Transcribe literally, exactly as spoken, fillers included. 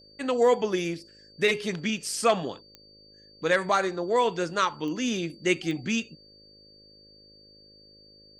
in the world believes they can beat someone, but everybody in the world does not believe they can beat